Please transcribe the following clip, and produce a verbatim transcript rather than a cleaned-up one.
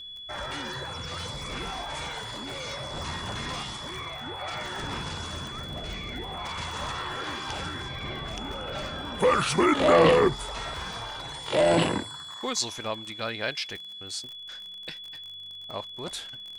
Verschwindet! Cool, so viel haben die gar nicht einstecken müssen. Auch gut.